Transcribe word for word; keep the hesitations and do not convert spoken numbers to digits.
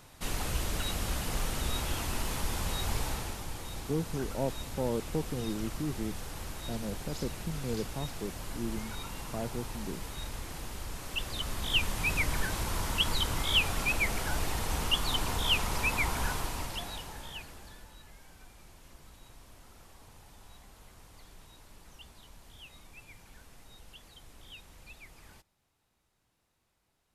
Those who opt for token will receive it and a separate PIN-made password within five working days.